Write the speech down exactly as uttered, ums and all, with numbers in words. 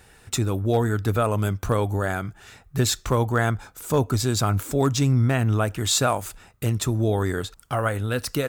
to the Warrior Development Program. This program focuses on forging men like yourself into warriors. All right, let's get